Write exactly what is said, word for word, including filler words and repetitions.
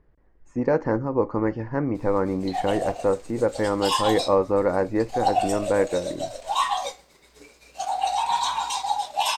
زیرا تنها با کمک هم میتوانیم ریشه‌های اساسی و پیامدهای آزار و اذیت را از میان برداریم.